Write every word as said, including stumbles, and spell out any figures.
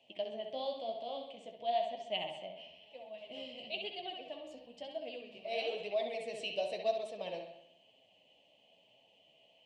y cosas de todo, todo, todo que se pueda hacer, se hace. Qué bueno. Este tema que estamos escuchando es el último, ¿no? El último, es Necesito, hace cuatro semanas.